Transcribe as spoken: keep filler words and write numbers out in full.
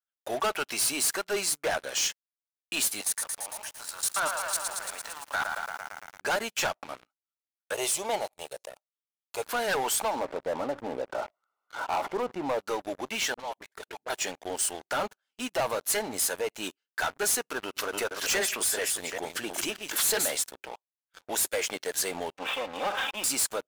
когато ти се иска да избягаш. Истинска помощ за справяне с проблемите в брака. Гари Чапман. Резюме на книгата. Каква е основната тема на книгата? Авторът има дългогодишен опит като брачен консултант и дава ценни съвети как да се предотвратят често срещани конфликти в семейството. Успешните взаимоотношения изискват